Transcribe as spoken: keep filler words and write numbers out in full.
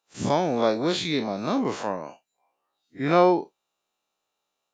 phone. Like, where she get my number from? You know?